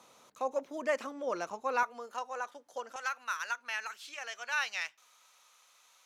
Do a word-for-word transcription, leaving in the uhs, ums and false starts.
เขาก็พูดได้ทั้งหมดแหละเขาก็รักมึงเขาก็รักทุกคนเขารักหมารักแมวรักเหี้ยอะไรก็ได้ไง